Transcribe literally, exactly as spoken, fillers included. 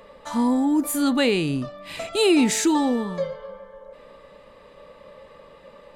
好滋味，欲说